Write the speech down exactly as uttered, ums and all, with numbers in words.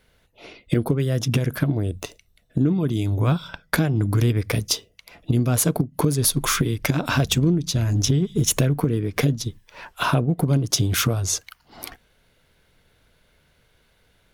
Enkobe yagigarukamu eti n'umuringwa kandi nigureebeka gye nimbaasa kugukozesa okushweka aha kibunu kyangye ekitarikureebeka gye ahabw'okuba nikinshwaza.